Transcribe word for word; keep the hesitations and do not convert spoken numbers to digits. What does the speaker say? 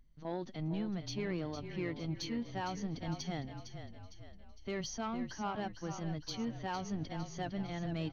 Old and new material appeared in two thousand ten. Their song Caught Up was in the two thousand seven anime